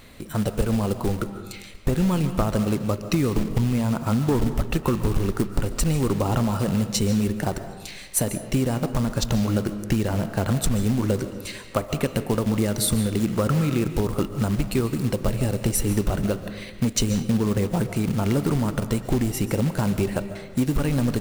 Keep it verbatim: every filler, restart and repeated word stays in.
அந்த பெருமாளுக்கு உண்டு. பெருமாளின் பாதங்களை பக்தியோடும் உண்மையான அன்போடும் பற்றிக்கொள்பவர்களுக்கு பிரச்சனை ஒரு பாரமாக நிச்சயம் இருக்காது. சரி, தீராத பண கஷ்டம் உள்ளது, தீராத கடன் சுமையும் உள்ளது, வட்டி கட்டக்கூட முடியாத சூழ்நிலையில் வறுமையில் இருப்பவர்கள் நம்பிக்கையோடு இந்த பரிகாரத்தை செய்து பாருங்கள். நிச்சயம் உங்களுடைய வாழ்க்கையில் நல்லதொரு மாற்றத்தை கூடிய சீக்கிரம் காண்பீர்கள். இதுவரை நமது